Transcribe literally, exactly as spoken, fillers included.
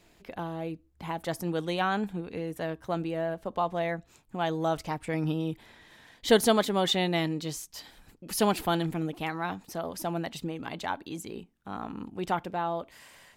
I have Justin Woodley on, who is a Columbia football player who I loved capturing. He showed so much emotion and just so much fun in front of the camera. So someone that just made my job easy. Um, we talked about